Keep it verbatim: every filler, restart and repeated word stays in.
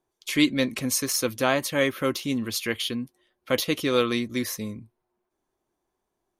Treatment consists of dietary protein restriction, particularly leucine.